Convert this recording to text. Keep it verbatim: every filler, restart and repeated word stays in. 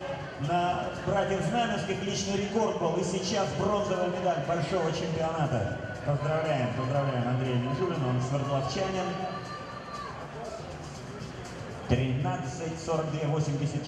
На братьев Знаменских личный рекорд был, и сейчас бронзовая медаль большого чемпионата. Поздравляем, поздравляем Андрея Минжулина, он свердловчанин. тринадцать сорок два восемьдесят.